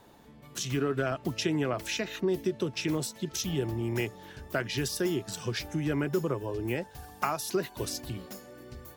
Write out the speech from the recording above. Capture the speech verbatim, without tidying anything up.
Příroda učinila všechny tyto činnosti příjemnými, takže se jich zhošťujeme dobrovolně a s lehkostí.